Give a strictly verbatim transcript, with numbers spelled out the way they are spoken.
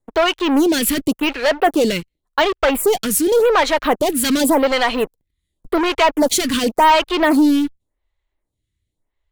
सांगतोय की मी माझं तिकीट रद्द केलंय आणि पैसे अजूनही माझ्या खात्यात जमा झालेले नाहीत. तुम्ही त्यात लक्ष घालताय की नाही?